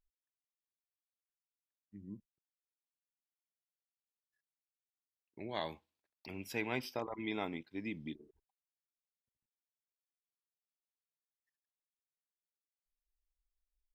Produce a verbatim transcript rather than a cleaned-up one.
Mhm. Wow, non sei mai stata a Milano, incredibile.